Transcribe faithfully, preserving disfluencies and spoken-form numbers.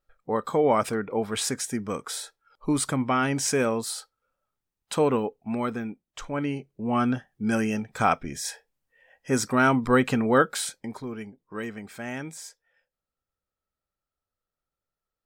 or co-authored over sixty books, whose combined sales total more than twenty-one million copies. His groundbreaking works, including Raving Fans,